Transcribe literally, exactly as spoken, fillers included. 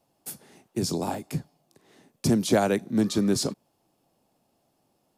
is like. Tim Chaddick mentioned this